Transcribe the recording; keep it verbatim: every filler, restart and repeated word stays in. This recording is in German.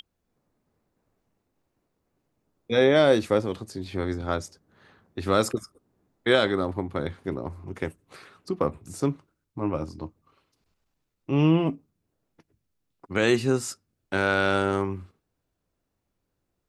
Ja, ja, ich weiß aber trotzdem nicht mehr, wie sie heißt. Ich weiß ganz. Ja, genau, Pompeii, genau. Okay. Super. Siehst du? Man weiß es noch. Hm, welches, ähm,